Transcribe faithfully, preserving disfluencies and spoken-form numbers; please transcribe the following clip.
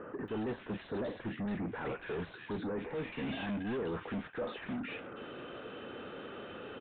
is a list of selected movie palaces with location and year of construction.